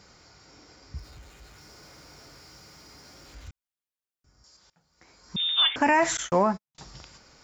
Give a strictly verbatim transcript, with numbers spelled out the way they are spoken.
хорошо